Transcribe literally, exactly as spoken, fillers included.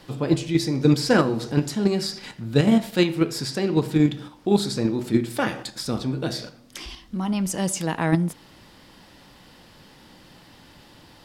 by introducing themselves and telling us their favourite sustainable food or sustainable food fact, starting with Ursula. My name's Ursula Ahrens.